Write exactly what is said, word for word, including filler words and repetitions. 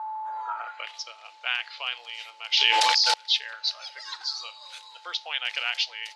Uh, but uh, I'm back finally, and I'm actually able to sit in a chair, so I figured this is a, the first point I could actually